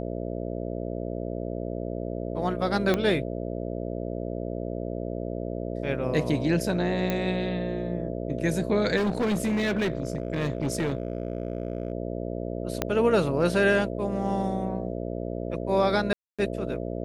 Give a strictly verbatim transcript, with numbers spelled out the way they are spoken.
Como el bacán de Play. Pero... Es que Killzone es... que ese juego es un juego insignia de Play, pues es que es exclusivo. Pero por eso, ese era como el juego bacán de shooter.